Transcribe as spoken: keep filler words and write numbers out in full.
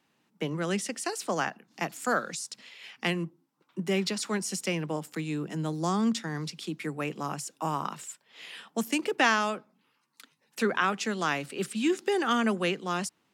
been really successful at at first. And they just weren't sustainable for you in the long term to keep your weight loss off. Well, think about throughout your life, if you've been on a weight loss